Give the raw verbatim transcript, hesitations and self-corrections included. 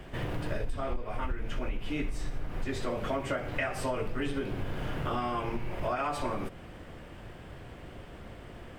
a total of one hundred twenty kids just on contract outside of Brisbane. Um, I asked one of them